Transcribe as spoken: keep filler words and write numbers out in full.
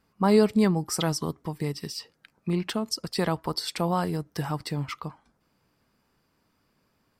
Major nie mógł zrazu odpowiedzieć. Milcząc, ocierał pot z czoła i oddychał ciężko.